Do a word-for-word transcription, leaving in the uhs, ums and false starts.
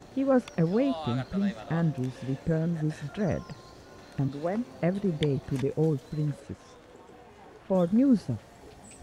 He was awaiting Prince Andrew's return with dread, and went every day to the old prince's for news of